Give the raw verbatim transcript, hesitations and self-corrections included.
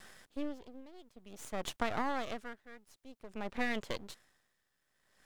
He was admitted to be such by all I ever heard speak of my parentage.